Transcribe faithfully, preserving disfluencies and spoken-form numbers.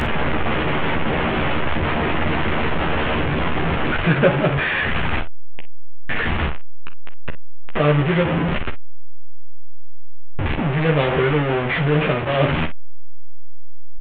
啊，你这个，你这个脑回路是没有想到的。